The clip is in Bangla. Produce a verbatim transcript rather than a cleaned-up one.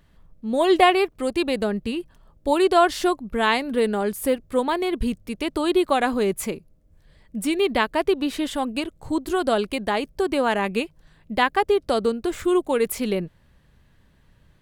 মোল্ডারের প্রতিবেদনটি পরিদর্শক ব্রায়ান রেনল্ডসের প্রমাণের ভিত্তিতে তৈরি করা হয়েছে, যিনি ডাকাতি বিশেষজ্ঞের ক্ষুদ্র দলকে দায়িত্ব দেওয়ার আগে ডাকাতির তদন্ত শুরু করেছিলেন।